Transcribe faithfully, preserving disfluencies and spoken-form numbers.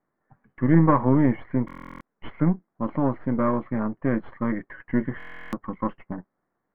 төрийн ба хувийн хвшлийн төлөвлөн олон улсын байгууллагын хамтын ажиллагааг идэвхжүүлэх тулгарч байна.